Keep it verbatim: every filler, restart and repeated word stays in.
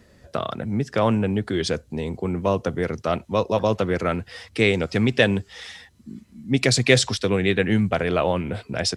Mitkä on ne nykyiset niin kuin valtavirran, val, valtavirran keinot ja miten, mikä se keskustelu niiden ympärillä on näissä